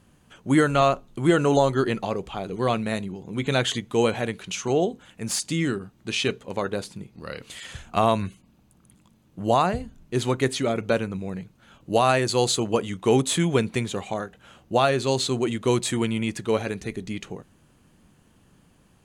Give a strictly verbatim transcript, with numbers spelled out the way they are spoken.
we are not we are no longer in autopilot. We're on manual, and we can actually go ahead and control and steer the ship of our destiny. Right. Um, why is what gets you out of bed in the morning. Why is also what you go to when things are hard. Why is also what you go to when you need to go ahead and take a detour.